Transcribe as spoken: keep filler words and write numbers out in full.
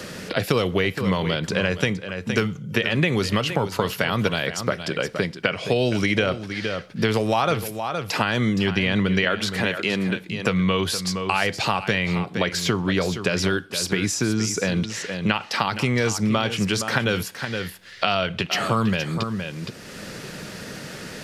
I feel awake I feel moment, awake and, moment. I think, and I think the the, the ending was the much ending more was profound, much more than, I expected. than I expected. I think that whole lead up, lead up. There's a lot of a lot of time near the end when they are just kind of in the most eye popping, like surreal desert spaces, and not talking as much, and just kind of kind of uh, determined.